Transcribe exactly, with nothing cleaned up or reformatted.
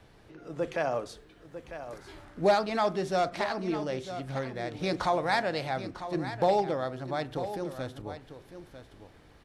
The cows. The cows. Well, you know, there's uh, cattle well, you know, mutilation. Uh, You've heard of that. Here in Colorado, they have. In, Colorado, in Boulder, have. I was invited to a film festival.